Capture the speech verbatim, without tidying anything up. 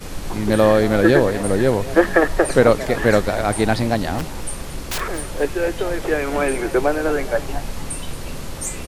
Y me lo, y me lo llevo, y me lo llevo. Pero, que, pero ¿a quién has engañado? Eso, eso decía mi mujer, que qué manera de engañar.